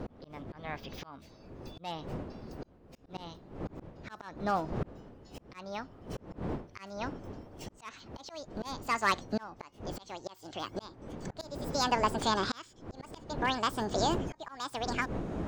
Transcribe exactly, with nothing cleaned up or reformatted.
in an honorific form. 네. 네. How about no? 아니요? 아니요? So actually, 네 sounds like no, but it's actually yes in Korean. 네. Okay, this is the end of lesson two and a half. It must have been a boring lesson for you. Hope you all mastered reading how